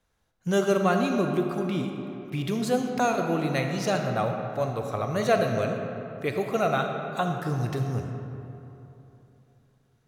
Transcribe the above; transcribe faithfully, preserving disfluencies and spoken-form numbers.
नोगोरमानि मोब्लिबखौ दि बिदुंजों तार गलिनायनि जाहोनाव बन्द खालामनाय जादोंमोन, बेखौ खोनाना आं गोमोदोंमोन।